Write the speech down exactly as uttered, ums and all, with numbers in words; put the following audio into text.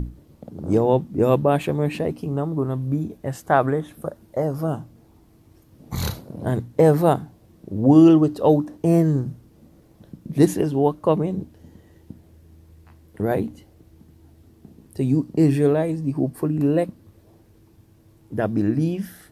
Your, your Bash Mershai kingdom gonna be established forever and ever. World without end. This is what coming. Right? So you Israelites, the hopeful elect that believe